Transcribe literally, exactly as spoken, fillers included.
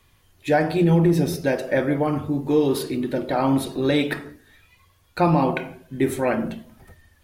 Janky notices that everyone who goes into the town's lake come out different.